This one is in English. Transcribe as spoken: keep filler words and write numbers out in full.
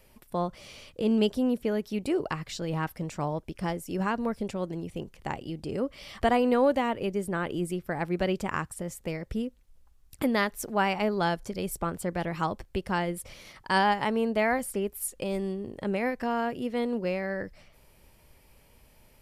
in making you feel like you do actually have control, because you have more control than you think that you do. But I know that it is not easy for everybody to access therapy. And that's why I love today's sponsor, BetterHelp, because, uh, I mean, there are states in America even where